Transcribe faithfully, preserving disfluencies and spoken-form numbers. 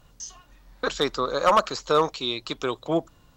Perfeito. É uma questão que, que preocupa